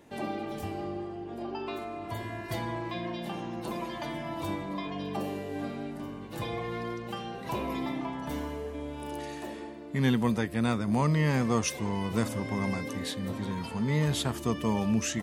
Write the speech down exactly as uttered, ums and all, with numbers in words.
Είναι λοιπόν τα κενά δαιμόνια εδώ στο δεύτερο πρόγραμμα της Ελληνικής Ραδιοφωνίας. Αυτό το μουσικό